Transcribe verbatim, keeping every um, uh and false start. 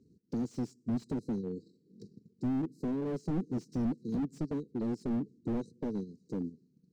Das ist nicht der Fall. Die Vorlesung ist in einziger Lesung durchberaten.